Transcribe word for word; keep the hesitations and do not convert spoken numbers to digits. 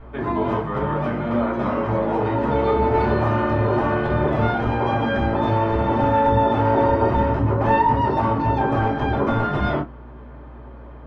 over everything that I